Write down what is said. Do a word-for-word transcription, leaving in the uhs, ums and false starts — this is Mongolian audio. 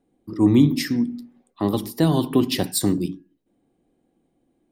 румынчууд хангалттай холдуулж чадсангүй.